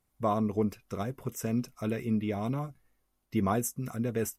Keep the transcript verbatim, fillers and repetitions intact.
waren rund drei Prozent aller Indianer, die meisten an der Westküste.